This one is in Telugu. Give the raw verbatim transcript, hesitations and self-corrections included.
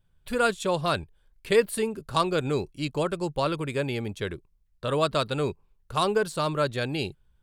పృథ్వీరాజ్ చౌహాన్ ఖేత్ సింగ్ ఖాంగర్ను ఈ కోటకు పాలకుడిగా నియమించాడు, తరువాత అతను ఖాంగర్ సామ్రాజ్యాన్ని.